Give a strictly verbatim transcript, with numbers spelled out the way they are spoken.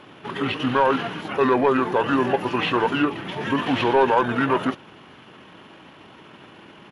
اجتماعي ألا وهي تعديل المقدرة الشرائية للأجراء العاملين في